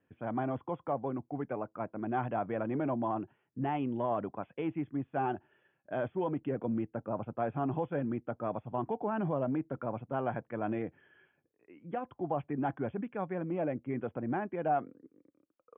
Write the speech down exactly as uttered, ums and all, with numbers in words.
Ja mä en olisi koskaan voinut kuvitellakaan, että me nähdään vielä nimenomaan näin laadukas. Ei siis missään äh, Suomi-kiekon mittakaavassa tai San Joseen mittakaavassa, vaan koko N H L:n mittakaavassa tällä hetkellä niin jatkuvasti näkyy. Se, mikä on vielä mielenkiintoista, niin mä en tiedä,